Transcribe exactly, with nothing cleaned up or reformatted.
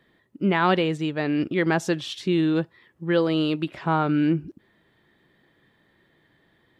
nowadays even, your message to really become